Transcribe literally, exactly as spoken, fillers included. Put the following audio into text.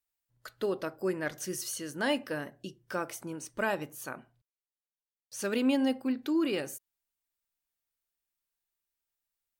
Кто такой нарцисс-всезнайка и как с ним справиться? В современной культуре